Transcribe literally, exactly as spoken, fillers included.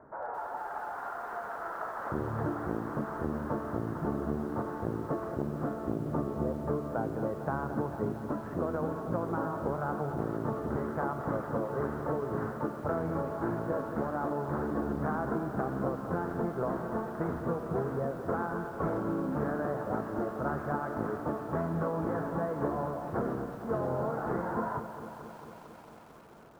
Takhle táhnu si, skoro už to má Oravu, čekám proto rychluji, projít přes Moravu, chází tam to značidlo, vystupuje z Lánky, žele hlavně Pražáky, jmenuje se Joši, Joši.